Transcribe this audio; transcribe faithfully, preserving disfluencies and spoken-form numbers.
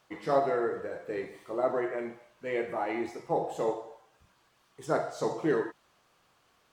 each other, that they collaborate, and they advise the Pope. So it's not so clear